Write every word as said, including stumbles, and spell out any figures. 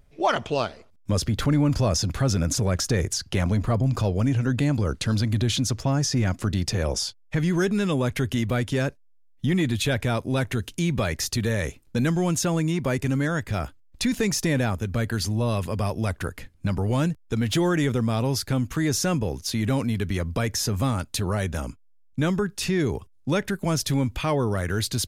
What a play. Must be twenty-one plus and present in select states. Gambling problem? Call one eight hundred gambler. Terms and conditions apply. See app for details. Have you ridden an electric e-bike yet? You need to check out Lectric E-Bikes today, the number one selling e-bike in America. Two things stand out that bikers love about Lectric. Number one, the majority of their models come pre-assembled, so you don't need to be a bike savant to ride them. Number two, Lectric wants to empower riders to